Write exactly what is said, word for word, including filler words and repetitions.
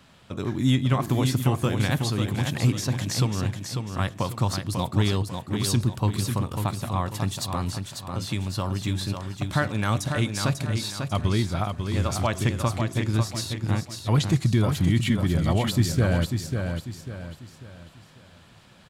You, you don't have to watch you, the full thirty minute episode, you can watch an eight second summary, right? But of course it was not real, it was simply poking fun at the fact that our attention spans as humans are reducing apparently now to eight seconds. I believe that, I believe that. Yeah, that's why TikTok exists, right? I wish they could do that for YouTube videos. I watched this...